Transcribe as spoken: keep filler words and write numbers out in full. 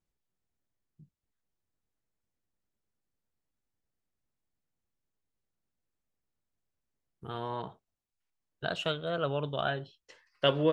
اه لا، شغالة برضو عادي. طب